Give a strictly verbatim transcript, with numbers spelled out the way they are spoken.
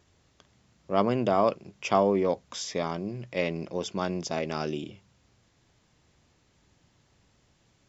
Raman Daud, Chao Yoke San and Osman Zailani